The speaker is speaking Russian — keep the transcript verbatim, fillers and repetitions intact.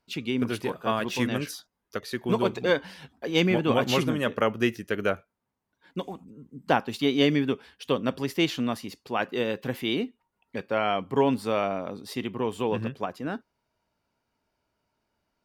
геймер. Подожди, а achievements? Так, секунду. Ну, вот, э, я имею в виду... М- можно меня проапдейтить тогда? Ну, да, то есть я, я имею в виду, что на PlayStation у нас есть пла- э, трофеи. Это бронза, серебро, золото, mm-hmm. платина.